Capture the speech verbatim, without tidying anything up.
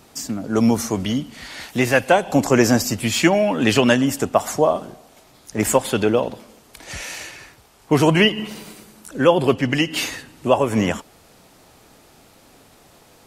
l'homophobie, les attaques contre les institutions, les journalistes parfois, les forces de l'ordre. Aujourd'hui, l'ordre public doit revenir.